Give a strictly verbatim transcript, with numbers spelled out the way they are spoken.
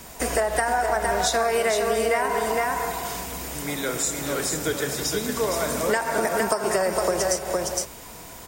Se trataba cuando yo era Elvira. mil novecientos ochenta y cinco. No, un poquito después. después.